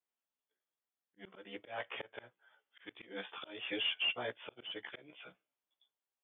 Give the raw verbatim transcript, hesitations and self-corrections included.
Über die Bergkette führt die österreichisch-schweizerische Grenze.